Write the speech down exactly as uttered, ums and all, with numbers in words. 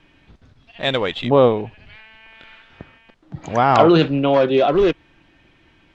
And a white sheep. Whoa. Wow. I really have no idea. I really. Have